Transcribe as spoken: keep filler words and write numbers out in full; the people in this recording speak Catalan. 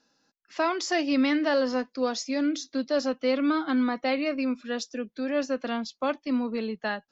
Fa un seguiment de les actuacions dutes a terme en matèria d'infraestructures de transport i mobilitat.